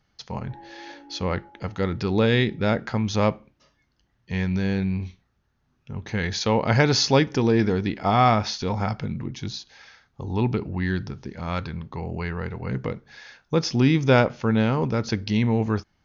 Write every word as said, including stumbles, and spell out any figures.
It's fine. So I, I've got a delay. That comes up. And then, okay, so I had a slight delay there. The ah still happened, which is a little bit weird that the ah didn't go away right away. But let's leave that for now. That's a game over.